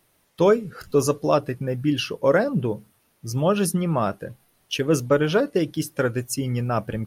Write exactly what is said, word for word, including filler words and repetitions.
Той, хто заплатить найбільшу оренду, зможе знімати. Чи ви збережете якісь традиційні напрямки